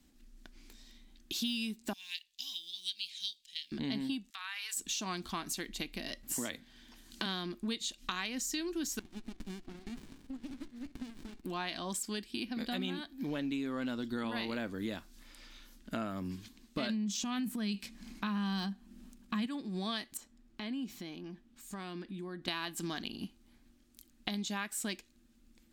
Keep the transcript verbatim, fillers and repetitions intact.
he thought, oh, well, let me help him. Mm-hmm. And he buys Shawn concert tickets. Right. Um, which I assumed was... The- Why else would he have done I mean, that? Wendy or another girl right. or whatever, yeah. Um, but And Shawn's like, uh, I don't want anything from your dad's money. And Jack's like,